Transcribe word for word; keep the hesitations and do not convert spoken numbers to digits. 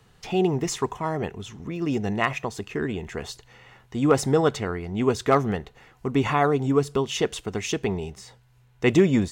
Obtaining this requirement was really in the national security interest. The U S military and U S government would be hiring U S-built ships for their shipping needs. They do use